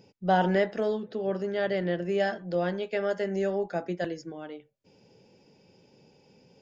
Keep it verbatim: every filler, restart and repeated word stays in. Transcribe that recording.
Barne produktu gordinaren erdia dohainik ematen diogu kapitalismoari.